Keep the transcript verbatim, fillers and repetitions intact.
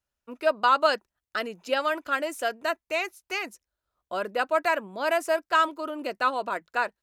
सामक्यो बाबत आनी जेवण खाणय सद्दां तेंच तेंच. अर्द्या पोटार मरसर काम करून घेता हो भाटकार.